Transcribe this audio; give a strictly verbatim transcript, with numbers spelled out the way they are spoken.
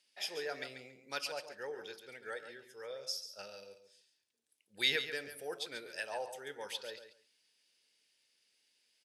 Actually, I mean, much like the growers, it's been a great year for us. Uh, we have been fortunate at all three of our stations